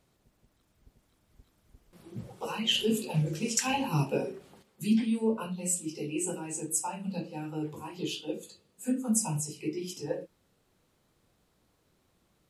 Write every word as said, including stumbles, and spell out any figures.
Brailleschrift ermöglicht Teilhabe. Video anlässlich der Lesereise zweihundert Jahre Brailleschrift, fünfundzwanzig Gedichte.